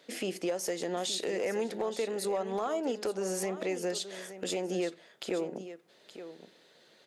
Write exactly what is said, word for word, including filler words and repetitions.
cinquenta, ou seja, nós, é muito bom termos o online e todas as empresas hoje em dia que eu